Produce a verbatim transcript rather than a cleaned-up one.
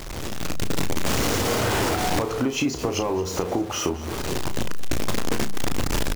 Подключись, пожалуйста, к уксу.